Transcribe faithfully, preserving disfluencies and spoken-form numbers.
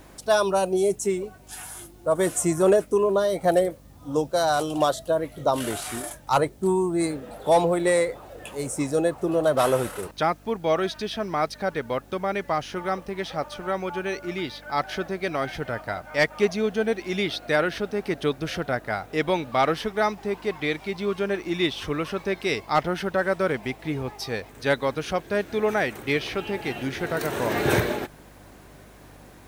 আমরা নিয়েছি, তবে সিজনের তুলনায় এখানে লোকাল মাছটার একটু দাম বেশি, আর একটু কম হইলে এই সিজনের তুলনায় ভালো হইতো। চাঁদপুর বড় স্টেশন মাছঘাটে বর্তমানে পাঁচশো গ্রাম থেকে সাতশো গ্রাম ওজনের ইলিশ আটশো থেকে নয়শো টাকা, এক কেজি ওজনের ইলিশ তেরোশো থেকে চোদ্দশো টাকা এবং বারোশো গ্রাম থেকে দেড় কেজি ওজনের ইলিশ ষোলোশো থেকে আঠারোশো টাকা দরে বিক্রি হচ্ছে, যা গত সপ্তাহের তুলনায় দেড়শো থেকে দুইশো টাকা কম।